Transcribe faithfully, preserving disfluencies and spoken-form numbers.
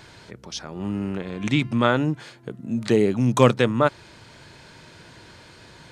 eh, pues a un eh, Liebman eh, de un corte más.